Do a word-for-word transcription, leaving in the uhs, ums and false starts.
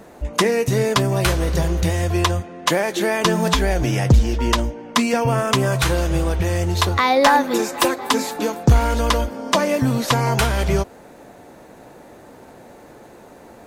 Tell me why you me done tell you know. Try try no what try me I give you know. Be a want me I tell me what any so. I love it. This tactics your pan no no. Why you lose some of your